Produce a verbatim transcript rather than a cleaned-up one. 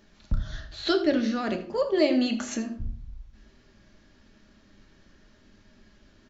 супер жорик клубные миксы